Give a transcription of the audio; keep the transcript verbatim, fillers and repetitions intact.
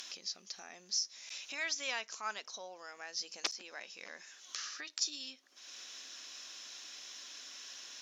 sometimes. Here's the iconic coal room, as you can see right here. Pretty